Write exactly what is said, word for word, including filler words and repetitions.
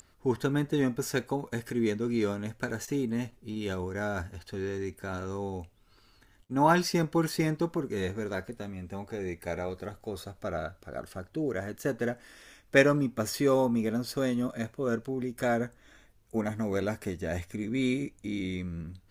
Justamente yo empecé con, escribiendo guiones para cine y ahora estoy dedicado, no al cien por ciento porque es verdad que también tengo que dedicar a otras cosas para pagar facturas, etcétera. Pero mi pasión, mi gran sueño es poder publicar unas novelas que ya escribí y,